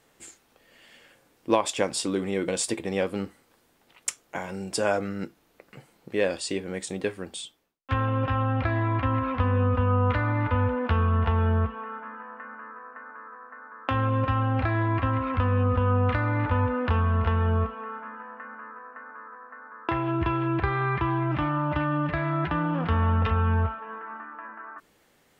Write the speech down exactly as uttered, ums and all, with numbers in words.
Last Chance Saloon here. We're going to stick it in the oven and um, yeah, see if it makes any difference.